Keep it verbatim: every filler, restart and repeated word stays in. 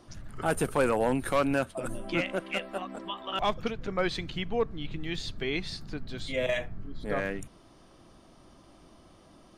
I had to play the long con there. Get, get fucked, butler. I've put it to mouse and keyboard, and you can use space to just yeah, do stuff. Yeah.